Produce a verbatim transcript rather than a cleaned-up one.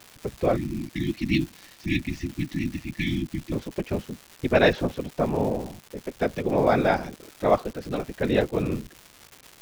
respecto al el objetivo. Así que el circuito identifica el objetivo sospechoso y para eso nosotros estamos expectantes cómo va la, el trabajo que está haciendo la Fiscalía con